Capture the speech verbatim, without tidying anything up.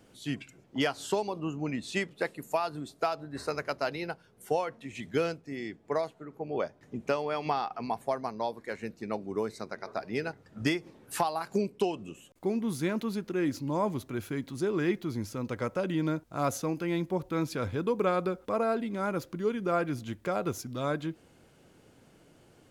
E a soma dos municípios é que faz o estado de Santa Catarina forte, gigante, próspero como é. Então é uma, uma forma nova que a gente inaugurou em Santa Catarina de falar com todos. Com duzentos e três novos prefeitos eleitos em Santa Catarina, a ação tem a importância redobrada para alinhar as prioridades de cada cidade